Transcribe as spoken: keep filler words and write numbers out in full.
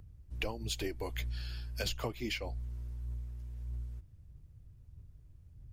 Domesday Book as Coggeshall.